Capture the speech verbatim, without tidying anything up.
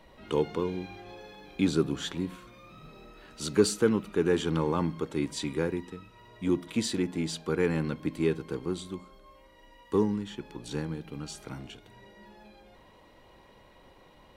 Топъл и задушлив, сгъстен от кадежа на лампата и цигарите и от киселите изпарения на питиетата въздух, пълнеше подземието на Странджата.